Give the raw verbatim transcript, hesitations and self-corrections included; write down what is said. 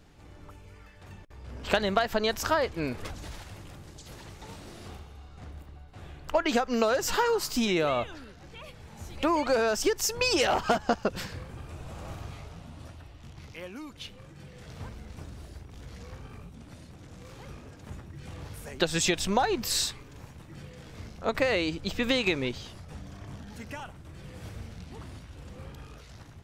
Ich kann den Beifang jetzt reiten. Und ich habe ein neues Haustier. Du gehörst jetzt mir. Das ist jetzt meins. Okay, ich bewege mich.